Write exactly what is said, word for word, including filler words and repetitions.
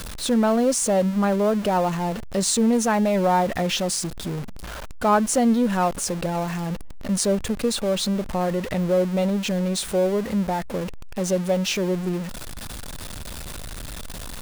Sir Melias said, My lord Galahad, as soon as I may ride I shall seek you. God send you health, said Galahad, and so took his horse and departed, and rode many journeys forward and backward, as adventure would lead.